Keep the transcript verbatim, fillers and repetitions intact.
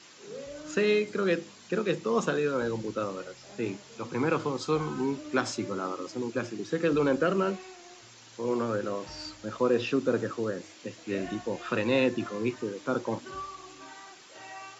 Sí, creo que, creo que todos salieron de computadoras. Sí, los primeros son, son un clásico, la verdad, son un clásico. Y sé que el Doom Eternal fue uno de los mejores shooters que jugué. Este, el tipo frenético, ¿viste? De estar con